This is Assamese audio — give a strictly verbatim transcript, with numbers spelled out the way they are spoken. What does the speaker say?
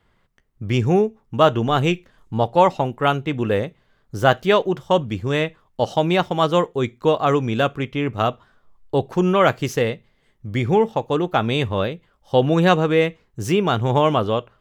বিহু বা দুমাহীক মকৰ সংক্ৰান্তি বোলে। জাতীয় উৎসৱ বিহুৱে অসমীয়া সমাজৰ ঐক্য আৰু মিলা-প্ৰীতিৰ ভাৱ অক্ষুণ্ণ ৰাখিছে। বিহুৰ সকলো কামেই হয় সমূহীয়াভাৱে, যি মানুহৰ মাজত